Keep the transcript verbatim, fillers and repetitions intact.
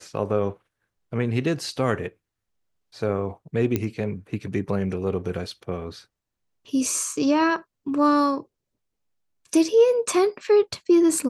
although I mean he did start it, so maybe he can he can be blamed a little bit, I suppose. He's, yeah, well, did he intend for it to be this